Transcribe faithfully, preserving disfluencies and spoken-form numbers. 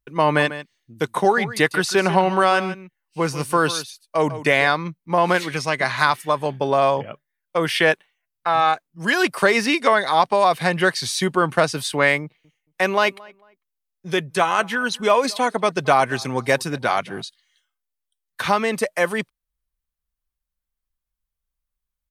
moment. The Corey Dickerson home run was the first oh damn moment, which is like a half level below. Yep. Oh shit. Uh, really crazy going oppo off Hendricks, a super impressive swing. And like the Dodgers, we always talk about the Dodgers, and we'll get to the Dodgers, come into every